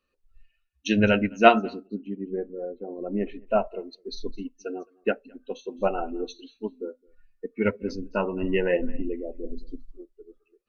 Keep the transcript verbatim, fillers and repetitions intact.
generalizzando, se tu giri per diciamo, la mia città trovi spesso pizza, no? Piatti piuttosto banali, lo street food è più rappresentato negli eventi legati allo street food,